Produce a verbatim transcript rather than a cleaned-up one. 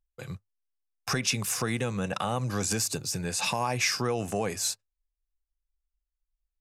him, preaching freedom and armed resistance in this high, shrill voice.